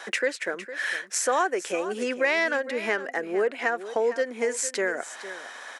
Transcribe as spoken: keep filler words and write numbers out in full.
Tristram, Tristram saw the king, saw the he king, ran he unto ran him and would have holden his stirrup.